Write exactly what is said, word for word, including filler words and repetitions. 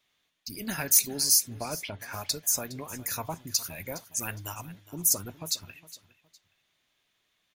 Die inhaltslosesten Wahlplakate zeigen nur einen Krawattenträger, seinen Namen und seine Partei.